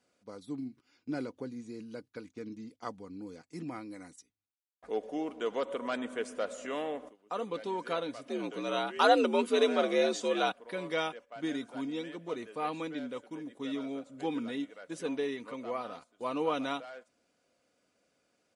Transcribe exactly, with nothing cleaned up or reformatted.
bazum na lakwalize lakkal kendi abonno ya irma hangana se. Au cours de votre manifestation, aran bato karan site hunkunara aran da ban fere margayen sola kanga bere kuniyan gabore faman din da kurmu koyengo gomnai da sanda yankan gwara wano wana